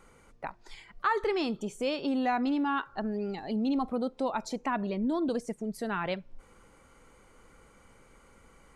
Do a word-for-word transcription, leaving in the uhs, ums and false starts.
Altrimenti, se il, minima, um, il minimo prodotto accettabile non dovesse funzionare,